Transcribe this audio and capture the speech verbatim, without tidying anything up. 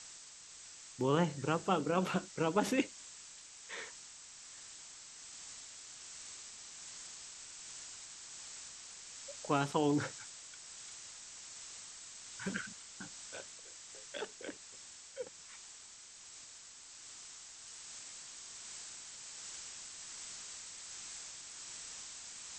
Boleh, berapa berapa berapa sih? Kosong.